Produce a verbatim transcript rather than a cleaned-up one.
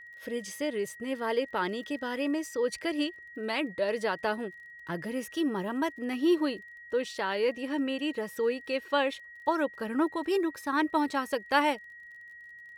Fridge से रिसने वाले पानी के बारे में सोचकर ही मैं डर जाता हूँ। अगर इसकी मरम्मत नहीं हुई तो शायद यह मेरी रसोई के फर्श और उपकरणों को भी नुकसान पहुँचा सकता है।